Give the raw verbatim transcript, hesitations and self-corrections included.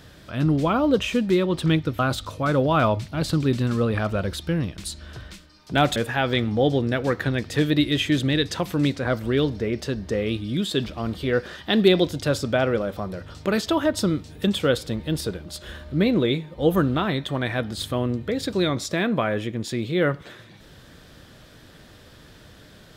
And while it should be able to make the last quite a while, I simply didn't really have that experience. Now, with having mobile network connectivity issues made it tough for me to have real day-to-day usage on here and be able to test the battery life on there. But I still had some interesting incidents. Mainly, overnight when I had this phone basically on standby, as you can see here,